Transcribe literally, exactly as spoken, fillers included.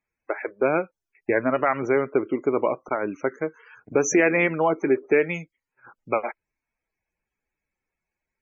بحبها يعني. انا بعمل زي ما انت بتقول كده، بقطع الفاكهه، بس يعني من وقت للتاني بحب